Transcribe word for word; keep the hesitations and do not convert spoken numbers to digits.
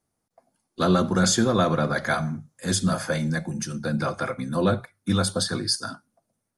L'elaboració de l'arbre de camp és una feina conjunta entre el terminòleg i l'especialista.